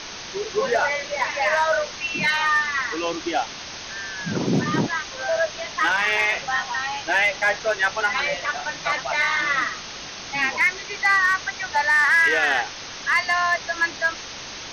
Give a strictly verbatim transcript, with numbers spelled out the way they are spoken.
Rupiah. Pulau Rupiah. Pulau Rupiah. Naik naik kaconnya apa namanya? Naik sampan kaca. Nah, kami juga apa juga lah. Iya. Halo teman-teman.